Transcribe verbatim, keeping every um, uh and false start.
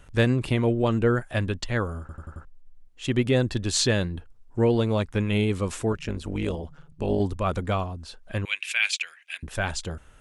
Then came a wonder and a terror. She began to descend, rolling like the nave of fortune's wheel, bowled by the gods, and went faster and faster.